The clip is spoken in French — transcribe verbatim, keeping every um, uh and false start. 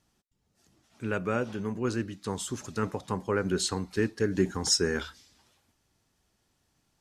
Là-bas, de nombreux habitants souffrent d'importants problèmes de santé tels des cancers.